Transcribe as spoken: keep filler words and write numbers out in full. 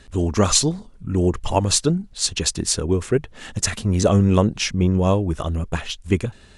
Lord Russell, Lord Palmerston, suggested Sir Wilfrid, attacking his own lunch meanwhile with unabashed vigour.